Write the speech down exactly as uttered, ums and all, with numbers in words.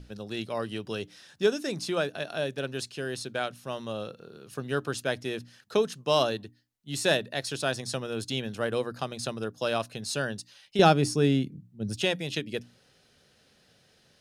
in the league, arguably. The other thing, too, I, I, I, that I'm just curious about from uh, from your perspective, Coach Bud, you said exercising some of those demons, right, overcoming some of their playoff concerns. He obviously wins the championship. You get